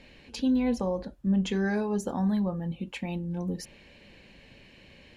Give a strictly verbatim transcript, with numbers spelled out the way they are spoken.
At eighteen years old, Majuro was the only woman who trained in elusiveness.